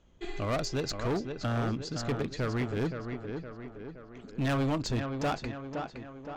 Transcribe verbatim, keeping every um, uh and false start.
Alright, so that's cool. Um, so let's go back to our reverb. Now we want to duck